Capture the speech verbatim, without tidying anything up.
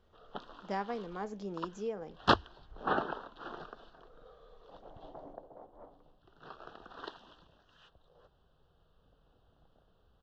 давай на мозги не делай